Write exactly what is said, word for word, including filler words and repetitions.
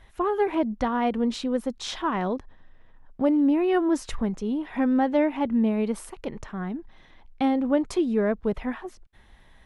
Father had died when she was a child. When Miriam was twenty, her mother had married a second time and went to Europe with her husband.